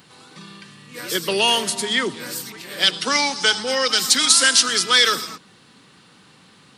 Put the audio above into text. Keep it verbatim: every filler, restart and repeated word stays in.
It belongs to you. And prove that more than two centuries later,